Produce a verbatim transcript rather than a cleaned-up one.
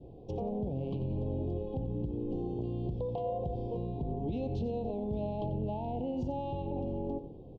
parade. Real till the red light is on.